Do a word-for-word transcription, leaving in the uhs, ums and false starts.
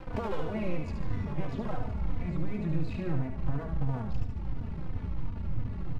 full of weeds. Guess what? These weeds are just here to make perfect forest.